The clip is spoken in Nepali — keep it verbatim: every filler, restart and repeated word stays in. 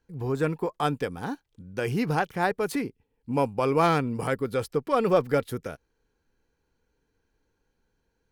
भोजनको अन्त्यमा दही भात खाएपछि म बलवान् भएको जस्तो पो अनुभव गर्छु त।